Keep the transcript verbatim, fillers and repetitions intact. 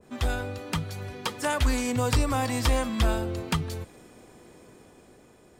Tabwino zima December.